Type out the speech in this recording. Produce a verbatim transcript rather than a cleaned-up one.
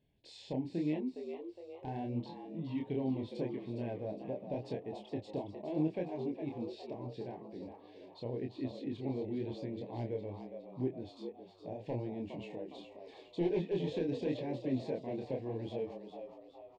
something in, and you could almost take it from there that, that that's it, it's it's done. And the Fed hasn't even started acting. So it's, it's, it's one of the weirdest things I've ever witnessed uh, following interest rates. So as, as you said, the stage has been set by the Federal Reserve.